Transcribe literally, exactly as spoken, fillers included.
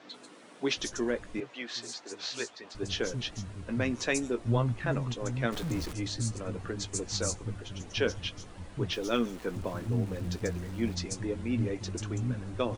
wish to correct the abuses that have slipped into the Church, and maintain that one cannot, on account of these abuses, deny the principle itself of the Christian Church, which alone can bind all men together in unity and be a mediator between men and God.